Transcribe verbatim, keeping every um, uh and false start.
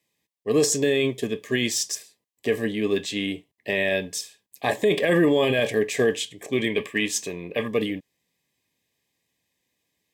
we're listening to the priest give her eulogy, and I think everyone at her church, including the priest and everybody who